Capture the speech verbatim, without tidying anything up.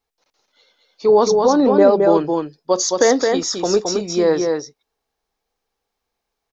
He was, he was born in Melbourne, Melbourne but spent, spent his formative years